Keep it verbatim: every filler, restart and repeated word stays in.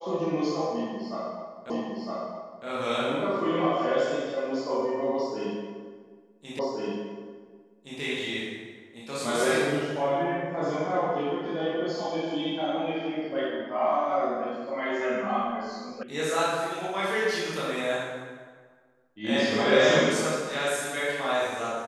gosto de música ao vivo, sabe? Ao vivo, sabe? Uhum. Eu nunca fui numa festa e tinha música ao vivo, eu gostei. Gostei. Entendi. Então, se Mas você... a gente pode fazer um karaokê, porque daí o pessoal define, cada um define o que vai cantar, daí fica mais animado, mais descontraído. Exato, fica um pouco mais divertido também, né? Isso, é, é, é, é, se diverte mais, exato.